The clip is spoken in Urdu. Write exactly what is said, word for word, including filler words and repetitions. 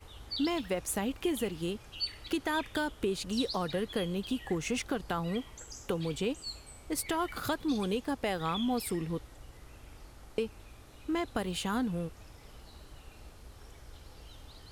میں ویب سائٹ کے ذریعے کتاب کا پیشگی آرڈر کرنے کی کوشش کرتا ہوں تو مجھے اسٹاک ختم ہونے کا پیغام موصول ہوتا ہے۔ میں پریشان ہوں۔